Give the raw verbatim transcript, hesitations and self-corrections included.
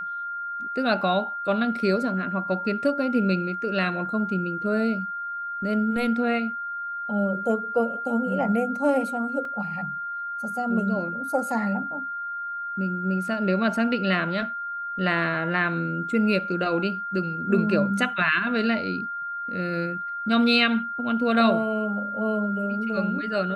Tức là có có năng khiếu chẳng hạn hoặc có kiến thức ấy thì mình mới tự làm, còn không thì mình thuê. Nên nên thuê. Ờ, tớ, tớ, tớ Ừ, nghĩ là nên thuê cho nó hiệu quả hẳn. Thật ra đúng mình rồi. cũng sơ sài lắm cơ. Mình mình xác nếu mà xác định làm nhá, là làm chuyên nghiệp từ đầu đi, đừng Ừ. đừng kiểu chắp vá với lại uh, nhom nhem, không ăn thua Ờ, đâu. ờ, Thị đúng trường đúng. bây giờ nó